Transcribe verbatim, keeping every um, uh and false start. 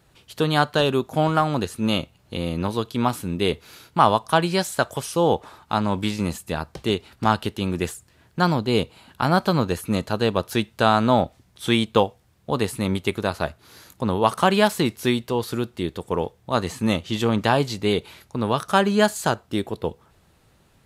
人に与える混乱をですね、えー、除きますんで、まあ分かりやすさこそ、あのビジネスであって、マーケティングです。なので、あなたのですね、例えばツイッターのツイートをですね、見てください。この分かりやすいツイートをするっていうところはですね、非常に大事で、この分かりやすさっていうこと、